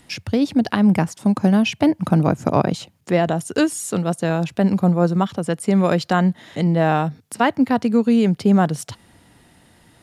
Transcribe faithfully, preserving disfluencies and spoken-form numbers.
spreche ich mit einem Gast vom Kölner Spendenkonvoi für euch. Wer das ist und was der Spendenkonvoi so macht, das erzählen wir euch dann in der zweiten Kategorie im Thema des Tages.